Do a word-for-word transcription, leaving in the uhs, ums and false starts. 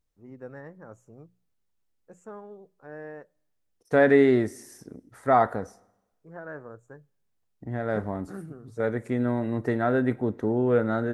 vida, né? Assim, são é, Séries fracas, irrelevantes, né? irrelevantes. Série que não, não tem nada de cultura, nada